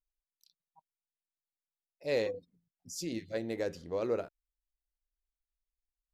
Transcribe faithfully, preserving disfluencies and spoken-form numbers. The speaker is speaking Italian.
Eh, sì, va in negativo. Allora,